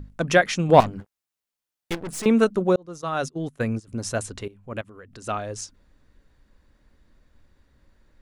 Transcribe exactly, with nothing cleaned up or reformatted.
Objection one. It would seem that the will desires all things of necessity, whatever it desires.